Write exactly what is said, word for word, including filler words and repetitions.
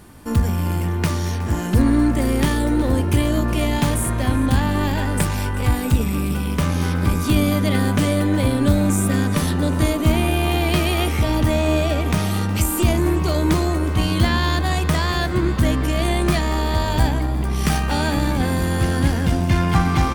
Aún te amo y creo que hasta más que ayer. La hiedra venenosa no te deja ver. Me siento mutilada y tan pequeña. Ah.